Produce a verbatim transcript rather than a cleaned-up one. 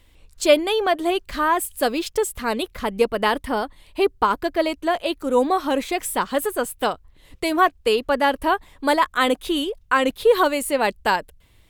चेन्नईमधले खास चविष्ट स्थानिक खाद्यपदार्थ हे पाककलेतलं एक रोमहर्षक साहसच असतं, तेव्हा ते पदार्थ मला आणखी आणखी हवेसे वाटतात.